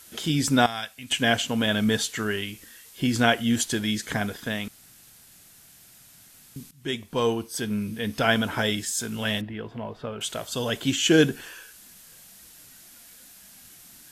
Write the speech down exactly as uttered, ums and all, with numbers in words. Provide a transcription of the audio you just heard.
he's not International Man of Mystery. He's not used to these kind of things. Big boats and, and diamond heists and land deals and all this other stuff. So, like, he should